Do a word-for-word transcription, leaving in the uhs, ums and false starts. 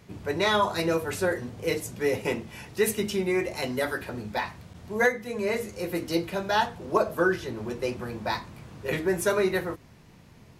But now I know for certain it's been discontinued and never coming back. The weird thing is, if it did come back, what version would they bring back? There's been so many different